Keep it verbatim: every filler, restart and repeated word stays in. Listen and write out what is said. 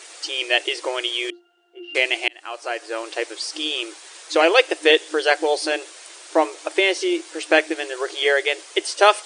team that is going to use a Shanahan outside zone type of scheme. So I like the fit for Zach Wilson. From a fantasy perspective in the rookie year, again, it's tough